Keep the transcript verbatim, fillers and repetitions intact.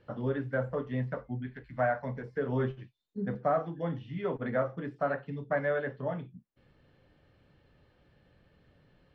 dessa audiência pública que vai acontecer hoje. Deputado, bom dia, obrigado por estar aqui no painel eletrônico.